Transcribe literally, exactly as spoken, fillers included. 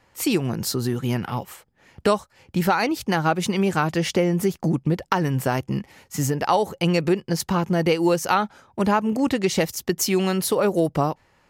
Beziehungen zu Syrien auf. Doch die Vereinigten Arabischen Emirate stellen sich gut mit allen Seiten. Sie sind auch enge Bündnispartner der U S A und haben gute Geschäftsbeziehungen zu Europa